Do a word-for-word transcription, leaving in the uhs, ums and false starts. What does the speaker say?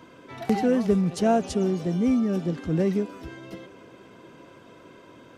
Yo desde muchacho, desde niño, desde el colegio,